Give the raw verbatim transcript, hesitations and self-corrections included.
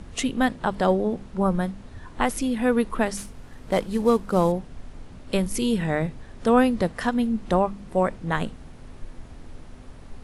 treatment of the old woman, I see her request that you will go and see her during the coming dark fortnight.